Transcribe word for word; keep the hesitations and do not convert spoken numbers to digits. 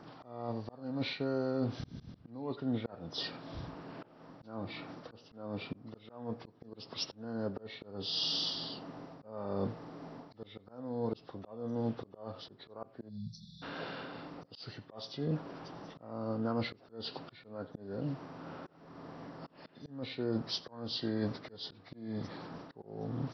Варна имаше нула книжарници. Нямаше, просто нямаше. Държавното книgoразпространение беше раз, а, държавено, разпродадено, продаваха се чорапи, сухи пасти. А, нямаше откъде да се купиш една книга. Имаше столници, такива сърки по